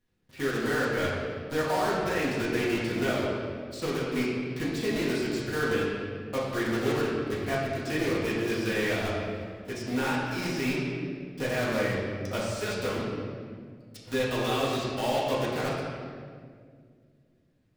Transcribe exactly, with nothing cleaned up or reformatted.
Here in America, there are things that they need to know so that we continue this experiment of freedom and liberty. We have to continue. It is a, uh, it's not easy to have a, a system that allows us all of the